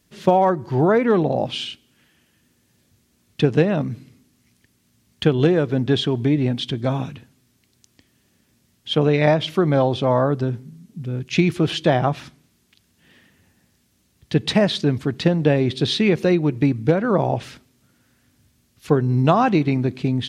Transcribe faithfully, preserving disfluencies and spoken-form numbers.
far greater loss to them to live in disobedience to God. So they asked for Melzar, the, the chief of staff, to test them for ten days to see if they would be better off for not eating the king's